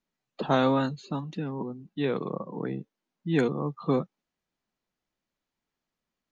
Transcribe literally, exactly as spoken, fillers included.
台湾桑剑纹夜蛾为夜蛾科